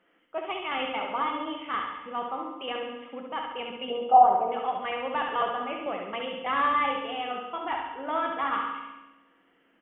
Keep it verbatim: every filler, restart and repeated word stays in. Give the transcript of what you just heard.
ก็ใช่ไงแต่ว่านี่ค่ะคือเราต้องเตรียมชุดแบบเตรียมธีมก่อนแกันนึกออกไหมว่าแบบเราจะไม่สวยไม่ได้แกเราจะต้องแบบเลิศอ่ะ